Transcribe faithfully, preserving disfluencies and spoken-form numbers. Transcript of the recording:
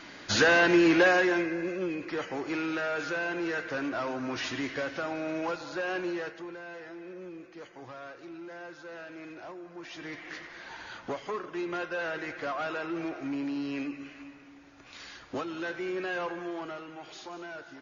الزاني لا ينكح إلا زانية أو مشركة والزانية لا ينكحها إلا زان أو مشرك وحرم ذلك على المؤمنين. والذين يرمون المحصنات